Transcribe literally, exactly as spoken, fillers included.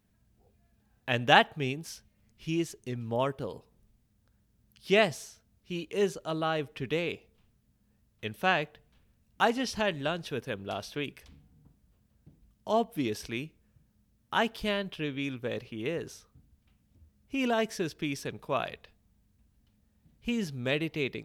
And that means he is immortal. Yes, he is alive today. In fact, I just had lunch with him last week. Obviously, I can't reveal where he is. He likes his peace and quiet. He's meditating